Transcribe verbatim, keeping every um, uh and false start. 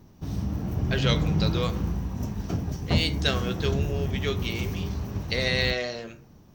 Joga computador? Então, eu tenho um videogame. É...